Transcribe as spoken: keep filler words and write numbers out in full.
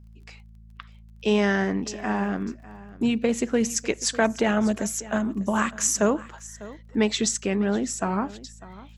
And um, you basically get scrubbed down with this um, black soap. It makes your skin really soft.